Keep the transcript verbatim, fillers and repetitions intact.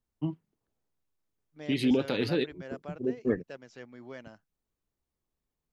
Mm. Me Sí, sí, empecé no, a está, ver esa, la esa primera está muy parte y buena. también se ve muy buena.